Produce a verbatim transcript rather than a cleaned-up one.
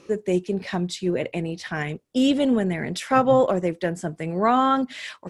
that they can come to you at any time, even when they're in trouble or they've done something wrong or